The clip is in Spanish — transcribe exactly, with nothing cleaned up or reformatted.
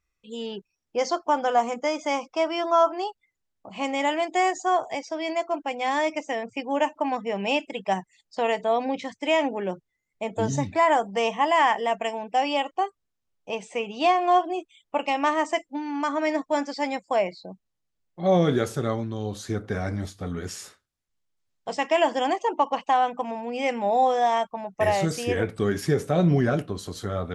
Y, y eso cuando la gente dice, es que vi un ovni, generalmente eso, eso viene acompañado de que se ven figuras como geométricas, sobre todo muchos triángulos. Entonces, Sí, claro, deja la, la pregunta abierta, eh, ¿serían ovnis? Porque además hace mm, más o menos cuántos años fue eso. oh, ya será unos siete años tal vez. O sea que los drones tampoco estaban como muy de moda, como para Eso es decir, cierto, y sí, estaban muy altos, o sea,